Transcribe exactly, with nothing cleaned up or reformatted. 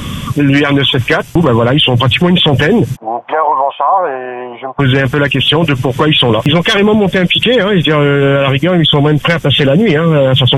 le R neuf cent soixante-quatre. Ben voilà, ils sont pratiquement une centaine. Bien revanchard, et je me posais un peu la question de pourquoi ils sont là. Ils ont carrément monté un piquet, hein, et dire, euh, à la rigueur, ils sont même prêts à passer la nuit, hein, à